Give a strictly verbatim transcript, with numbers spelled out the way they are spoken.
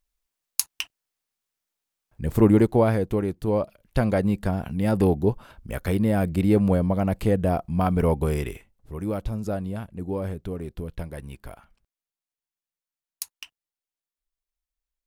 Nĩ bũrũri ũrĩkũ wahetwo rĩtwa Tanganyika nĩ athũngũ mĩaka-inĩ ya ngiri ĩmwe magana kenda ma mĩrongo ĩrĩ? Bũrũri wa Tanzania nĩguo wahetwo rĩtwa Tanganyika.